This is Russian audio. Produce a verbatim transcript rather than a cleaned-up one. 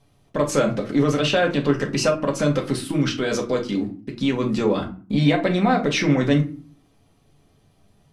процентов и возвращают мне только пятьдесят процентов из суммы, что я заплатил. Такие вот дела. И я понимаю, почему это...